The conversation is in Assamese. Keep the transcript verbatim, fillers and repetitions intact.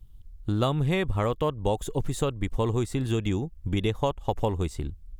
লম্হে ভাৰতত বক্স অফিচত বিফল হৈছিল যদিও বিদেশত সফল হৈছিল।